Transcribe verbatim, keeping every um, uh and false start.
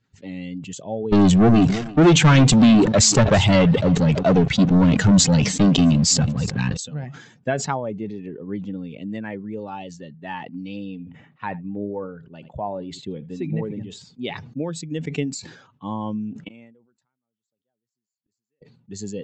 and just always really, really trying to be a step ahead of like other people when it comes to like thinking and stuff like that. So right. that's how I did it originally, and then I realized that that name had more like qualities to it, than more than just yeah, more significance. Um, and over time, this is it.